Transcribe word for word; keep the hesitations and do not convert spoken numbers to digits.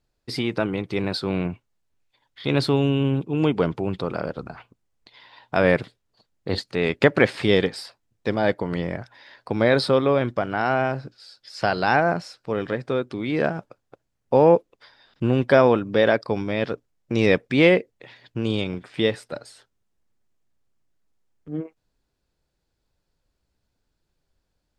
Sí, también tienes un, tienes un, un muy buen punto, la verdad. A ver, este, ¿qué prefieres? Tema de comida. ¿Comer solo empanadas saladas por el resto de tu vida o nunca volver a comer ni de pie ni en fiestas? Mm,